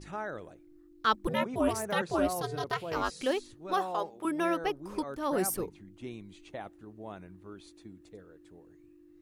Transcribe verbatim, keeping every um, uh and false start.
আপোনাৰ পৰিষ্কাৰ পৰিচ্ছন্নতা সেৱাক লৈ মই সম্পূৰ্ণৰূপে ক্ষুব্ধ হৈছোঁ।